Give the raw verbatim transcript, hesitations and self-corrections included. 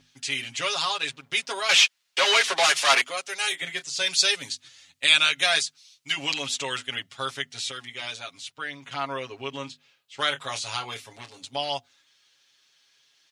Guaranteed. Enjoy the holidays, but beat the rush. Don't wait for Black Friday. Go out there now. You're going to get the same savings. And, uh, guys, new Woodlands store is going to be perfect to serve you guys out in Spring, Conroe, the Woodlands. It's right across the highway from Woodlands Mall.